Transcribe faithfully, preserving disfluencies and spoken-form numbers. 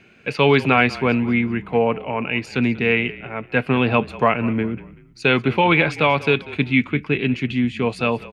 It's always nice when we record on a sunny day, uh, definitely helps brighten the mood. So before we get started, could you quickly introduce yourself